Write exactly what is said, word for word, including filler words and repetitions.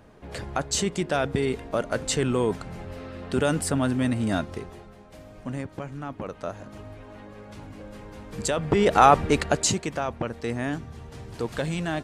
अच्छी किताबें और अच्छे लोग तुरंत समझ में नहीं आते, उन्हें पढ़ना पड़ता है। जब भी आप एक अच्छी किताब पढ़ते हैं तो कहीं ना